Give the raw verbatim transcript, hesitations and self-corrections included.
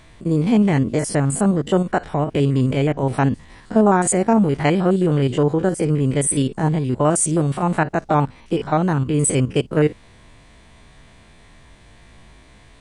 年輕人日常生活中不可避免嘅一部分。佢話社交媒體可以用嚟做好多正面嘅事，但係如果使用方法不當，亦可能變成極具